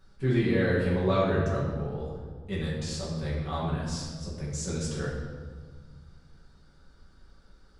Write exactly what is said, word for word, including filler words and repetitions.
Through the air came a louder drum roll, in it something ominous, something sinister.